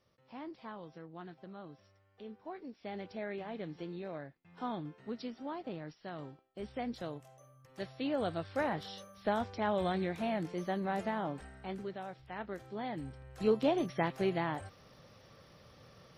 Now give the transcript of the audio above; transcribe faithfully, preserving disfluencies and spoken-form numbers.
Hand towels are one of the most important sanitary items in your home, which is why they are so essential. The feel of a fresh, soft towel on your hands is unrivaled, and with our fabric blend, you'll get exactly that.